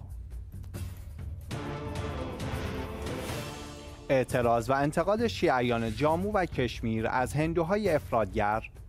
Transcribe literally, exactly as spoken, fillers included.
اعتراض و انتقاد شیعیان جامو و کشمیر از هندوهای افراطگر